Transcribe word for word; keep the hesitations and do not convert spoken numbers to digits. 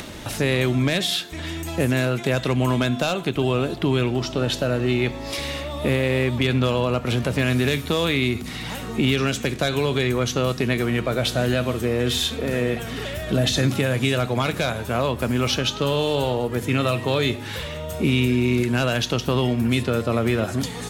Hace un mes, en el Teatro Monumental, que tuve, tuve el gusto de estar allí eh, viendo la presentación en directo, y, y es un espectáculo que digo, esto tiene que venir para Castalla porque es eh, la esencia de aquí de la comarca. Claro, Camilo sexto, vecino de Alcoy, y nada, esto es todo un mito de toda la vida, ¿eh?